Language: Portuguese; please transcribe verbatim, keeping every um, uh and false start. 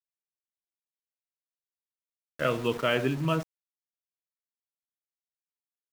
É, os locais eles